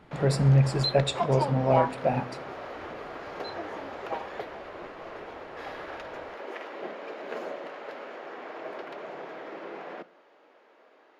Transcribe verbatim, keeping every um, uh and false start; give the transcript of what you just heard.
A person mixes vegetables in a large vat.